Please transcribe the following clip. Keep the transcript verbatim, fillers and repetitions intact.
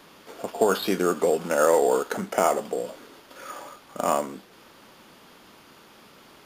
of course, either a golden arrow or compatible. Um,